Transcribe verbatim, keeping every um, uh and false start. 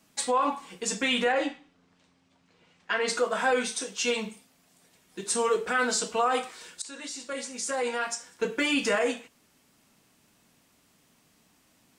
Next one is a bidet, and it's got the hose touching the toilet pan, the supply. So this is basically saying that the bidet